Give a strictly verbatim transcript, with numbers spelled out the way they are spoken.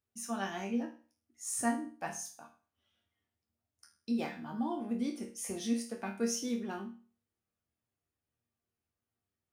Ils sont la règle, ça ne passe pas. Il y a un moment, vous dites: «C'est juste pas possible, hein».